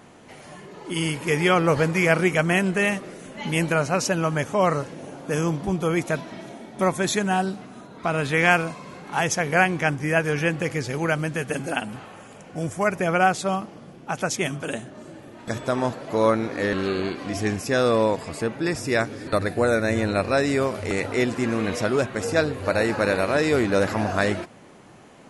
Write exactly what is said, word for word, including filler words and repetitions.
y que Dios los bendiga ricamente mientras hacen lo mejor desde un punto de vista profesional para llegar a esa gran cantidad de oyentes que seguramente tendrán. Un fuerte abrazo, hasta siempre. Acá estamos con el licenciado José Plesia, lo recuerdan ahí en la radio, eh, él tiene un saludo especial para ir para la radio y lo dejamos ahí.